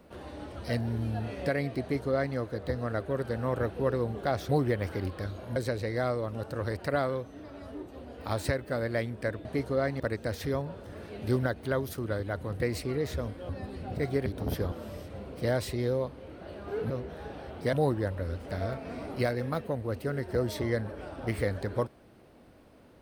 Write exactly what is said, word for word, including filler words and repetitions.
En treinta y pico de años que tengo en la Corte no recuerdo un caso muy bien escrita. Se ha llegado a nuestros estrados acerca de la interpico de años interpretación de una cláusula de la Constitución. Decir eso, ¿qué quiere la Constitución? Que ha sido ¿no? que muy bien redactada y además con cuestiones que hoy siguen vigentes.